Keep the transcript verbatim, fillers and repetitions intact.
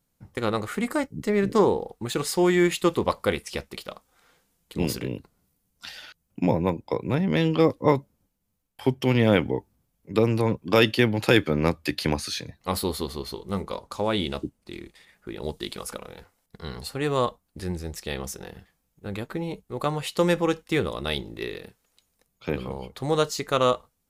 てかなんか振り返ってみると、むしろそういう人とばっかり付き合ってきた気もする。うんうん、まあなんか内面があ本当に合えば、だんだん外見もタイプになってきますしね。あ、そうそうそうそう。なんか可愛いなっていうふうに思っていきますからね。うん、それは全然付き合いますね。逆に僕はあんま一目惚れっていうのがないんで、はいはい、あの友達から